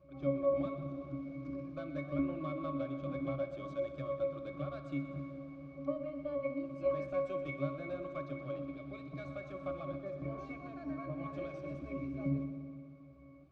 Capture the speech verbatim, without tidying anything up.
Mergeam normal, dăm declar, nu am dat nicio declarație, o să ne cheme pentru declarații. Să mai stați un pic, la D N A nu facem politică, politica se face în Parlament. Vă mulțumesc.